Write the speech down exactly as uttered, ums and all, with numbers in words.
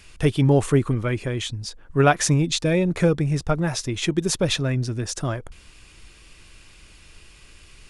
Taking more frequent vacations, relaxing each day and curbing his pugnacity should be the special aims of this type.